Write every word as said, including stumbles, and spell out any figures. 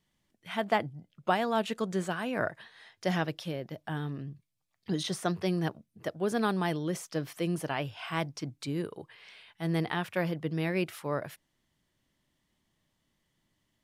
had that biological desire to have a kid. Um, it was just something that, that wasn't on my list of things that I had to do. And then after I had been married for a